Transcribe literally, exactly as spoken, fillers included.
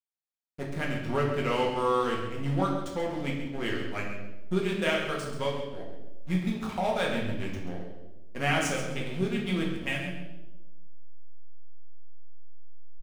had kind of drifted over, and, and you weren't totally clear, like, who did that person vote for? You can call that individual and ask them, hey, who did you intend